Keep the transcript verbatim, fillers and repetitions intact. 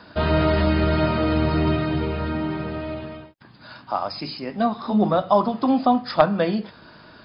好，谢谢。那和我们澳洲东方传媒